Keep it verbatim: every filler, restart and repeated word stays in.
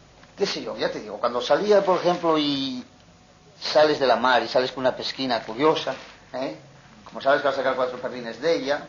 qué sé yo, ya te digo, cuando salía, por ejemplo, y sales de la mar y sales con una pesquina curiosa, ¿eh? Como sabes que vas a sacar cuatro perrines de ella,